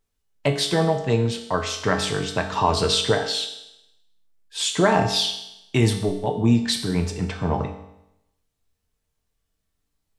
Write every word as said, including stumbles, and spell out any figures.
External things are stressors that cause us stress. Stress is what we experience internally.